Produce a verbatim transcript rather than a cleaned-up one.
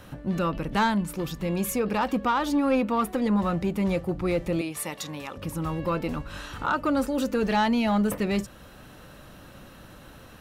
Dobar dan, slušate emisiju Obrati pažnju i postavljamo vam pitanje kupujete li sečene jelke za Novu godinu. Ako nas slušate od ranije, onda ste već